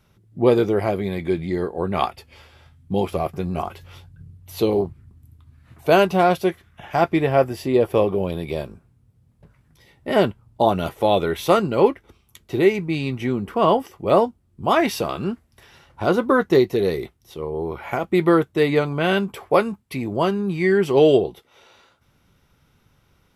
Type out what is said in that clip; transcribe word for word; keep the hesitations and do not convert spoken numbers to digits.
whether they're having a good year or not. Most often not. So, fantastic. Happy to have the C F L going again. And on a father-son note, today being June twelfth, well, my son has a birthday today. So, happy birthday, young man. twenty-one years old.